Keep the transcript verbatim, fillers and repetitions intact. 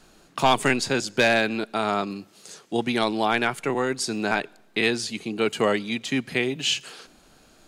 conference has been, um, we'll be online afterwards, and that is, you can go to our YouTube page.